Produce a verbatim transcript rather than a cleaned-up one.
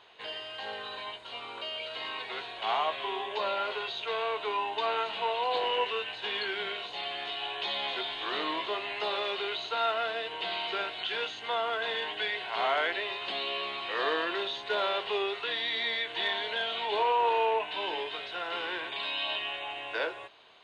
Papa, where the struggle, where all the tears, to prove another side that just might be hiding. Ernest, I believe you knew all the time that